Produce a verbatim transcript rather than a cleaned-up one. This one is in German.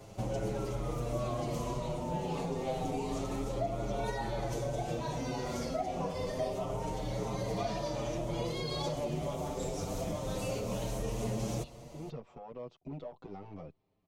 Unterfordert und auch gelangweilt.